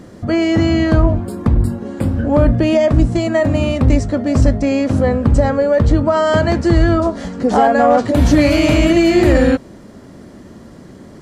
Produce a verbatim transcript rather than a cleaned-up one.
With you would be everything I need. This could be so different. Tell me what you wanna do, cause I know I can treat you.